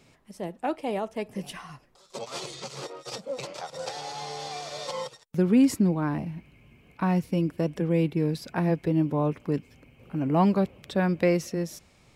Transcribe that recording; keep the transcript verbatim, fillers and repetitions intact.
I said, okay, I'll take the job. The reason why I think that the radios I have been involved with on a longer term basis